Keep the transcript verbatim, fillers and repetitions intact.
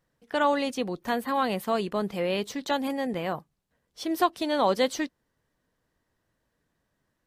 끌어올리지 못한 상황에서 이번 대회에 출전했는데요. 심석희는 어제 출